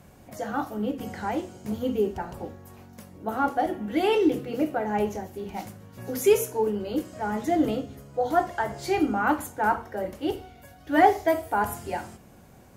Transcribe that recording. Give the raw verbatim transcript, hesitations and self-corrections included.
जहां उन्हें दिखाई नहीं देता हो। वहां पर ब्रेल लिपि में पढ़ाई जाती है। उसी स्कूल में प्रांजल ने बहुत अच्छे मार्क्स प्राप्त करके ट्वेल्थ तक पास किया।